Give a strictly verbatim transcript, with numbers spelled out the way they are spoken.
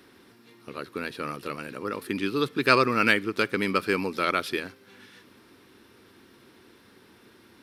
el vaig conèixer d'una altra manera. Bueno, fins i tot explicaven una anècdota que a mi em va fer molta gràcia.